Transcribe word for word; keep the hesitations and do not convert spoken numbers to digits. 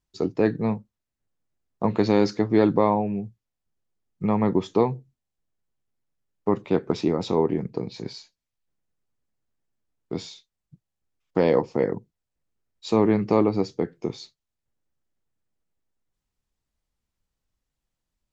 el tecno, aunque sabes que fui al Baum, no me gustó porque pues iba sobrio, entonces pues feo, feo, sobrio en todos los aspectos.